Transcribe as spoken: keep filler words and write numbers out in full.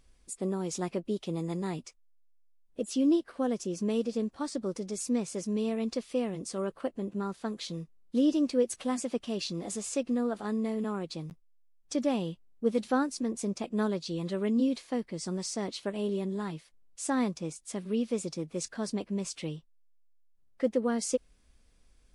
It's the noise like a beacon in the night. Its unique qualities made it impossible to dismiss as mere interference or equipment malfunction, leading to its classification as a signal of unknown origin. Today, with advancements in technology and a renewed focus on the search for alien life, scientists have revisited this cosmic mystery. Could the W O W